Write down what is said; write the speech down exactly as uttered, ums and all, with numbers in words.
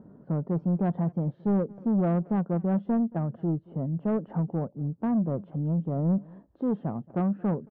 所最新调查显示，汽油价格飙升，导致全州超过一半的成年人至少遭受